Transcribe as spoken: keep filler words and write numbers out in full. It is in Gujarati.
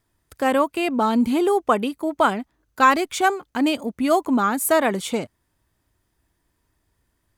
કરો કે બાંધેલું પડીકું પણ કાર્યક્ષમ અને ઉપયોગમાં સરળ છે.